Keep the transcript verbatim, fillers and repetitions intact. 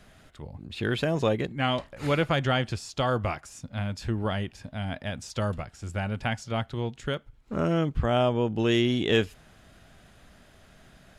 Cool. Sure sounds like it. Now, what if I drive to Starbucks uh, to write uh, at Starbucks? Is that a tax-deductible trip? Uh, probably. If